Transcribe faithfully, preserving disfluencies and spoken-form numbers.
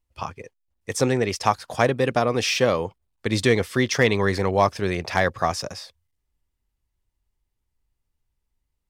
pocket. It's something that he's talked quite a bit about on the show, but he's doing a free training where he's going to walk through the entire process.